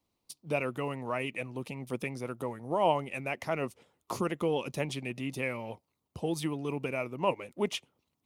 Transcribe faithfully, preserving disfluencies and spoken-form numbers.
that are going right and looking for things that are going wrong. And that kind of critical attention to detail pulls you a little bit out of the moment, which